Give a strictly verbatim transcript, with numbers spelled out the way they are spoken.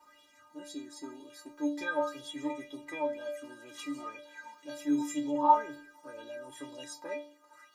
C'est, c'est, c'est au cœur, c'est le sujet qui est au cœur de la philosophie, euh, la philosophie morale, euh, la notion de respect.